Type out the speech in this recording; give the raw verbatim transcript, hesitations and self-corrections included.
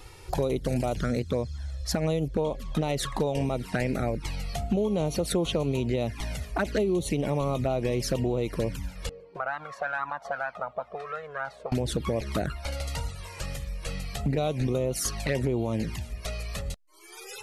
ko itong batang ito. Sa ngayon po, nais kong mag time out muna sa social media at ayusin ang mga bagay sa buhay ko. Maraming salamat sa lahat ng patuloy na sumusuporta. God bless everyone.